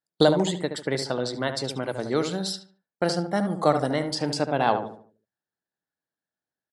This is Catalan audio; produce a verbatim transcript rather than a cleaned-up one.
La música expressa les imatges meravelloses, presentant un cor de nen sense paraula.